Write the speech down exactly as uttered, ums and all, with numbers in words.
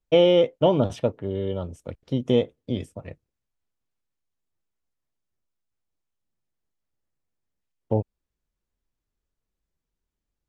えー、どんな資格なんですか？聞いていいですかね？お